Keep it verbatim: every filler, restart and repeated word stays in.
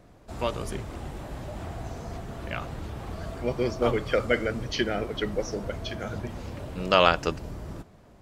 Vadozik. Ja. Vadozna, hogyha meg lenne csinálva, csak baszom megcsinálni. Na látod.